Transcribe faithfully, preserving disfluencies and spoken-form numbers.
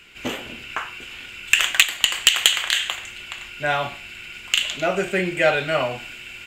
Now, another thing you got to know